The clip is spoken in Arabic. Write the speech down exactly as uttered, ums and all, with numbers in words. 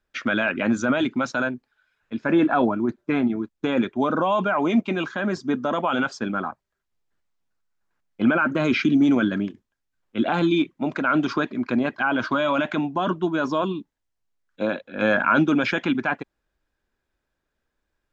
مش ملاعب. يعني الزمالك مثلا الفريق الاول والثاني والثالث والرابع ويمكن الخامس بيتدربوا على نفس الملعب. الملعب ده هيشيل مين ولا مين؟ الاهلي ممكن عنده شويه امكانيات اعلى شويه، ولكن برضه بيظل آه، آه، عنده المشاكل بتاعت